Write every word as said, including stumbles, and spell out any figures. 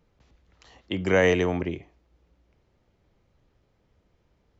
играй или умри